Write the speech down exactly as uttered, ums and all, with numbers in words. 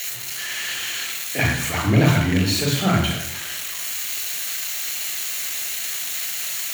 Eh, fammela, io li stess facendo.